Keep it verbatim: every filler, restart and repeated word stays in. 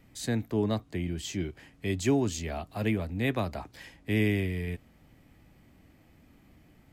戦となっている州、ジョージアあるいはネバダ、えー